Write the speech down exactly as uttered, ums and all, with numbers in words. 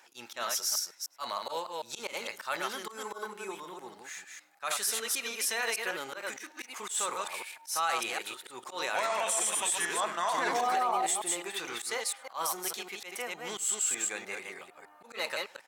İmkansız. Ama o yine karnını doyurmanın bir yolunu bulmuş. Karşısındaki bilgisayar ekranında küçük bir kursör var. Sağ eliyle tuttuğu kol yardımıyla kursörü karenin üstüne götürürse ağzındaki pipete muz suyu gönderiliyor. Bugüne kadar